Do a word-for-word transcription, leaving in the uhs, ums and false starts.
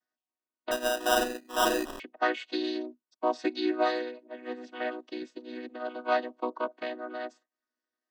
Tipo, acho que conseguir vai, às vezes mesmo que esse dinheiro não vale um pouco a pena, né?